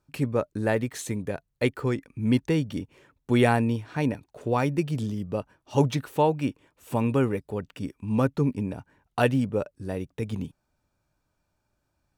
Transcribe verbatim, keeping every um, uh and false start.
ꯈꯤꯕ ꯂꯥꯏꯔꯤꯛꯁꯤꯡꯗ ꯑꯩꯈꯣꯏ ꯃꯤꯇꯩꯒꯤ ꯄꯨꯌꯥꯅꯤ ꯍꯥꯏꯅ ꯈ꯭ꯋꯥꯏꯗꯒꯤ ꯂꯤꯕ ꯍꯧꯖꯤꯛꯐꯥꯎꯒꯤ ꯐꯪꯕ ꯔꯦꯀꯣꯔꯗꯀꯤ ꯃꯇꯨꯡ ꯏꯟꯅ ꯑꯔꯤꯕ ꯂꯥꯏꯔꯤꯛꯇꯒꯤꯅꯤ꯫